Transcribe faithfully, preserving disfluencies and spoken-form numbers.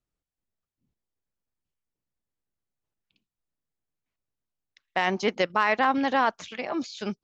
Bence de bayramları hatırlıyor musun?